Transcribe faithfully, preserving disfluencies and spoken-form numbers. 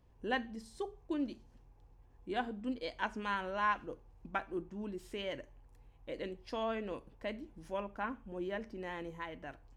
laddi sukkundi yahdun e asman laaɓɗo baɗɗo duuli seeɗa eɗen coyno kadi volcan mo yaltinani haydara